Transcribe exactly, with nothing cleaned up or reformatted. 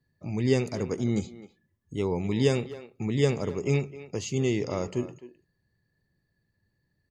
miliyan arba'in ne. Yawa miliyan miliyan arba'in shine a